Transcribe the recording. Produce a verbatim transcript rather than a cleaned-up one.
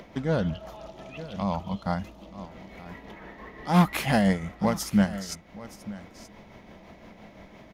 Pretty good. Pretty good. Oh, okay. Oh, okay. Okay, what's okay. next? What's next?